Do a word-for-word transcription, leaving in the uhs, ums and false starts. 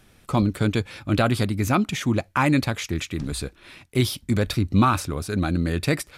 kommen könnte und dadurch ja die gesamte Schule einen Tag stillstehen müsse. Ich übertrieb maßlos in meinem Mailtext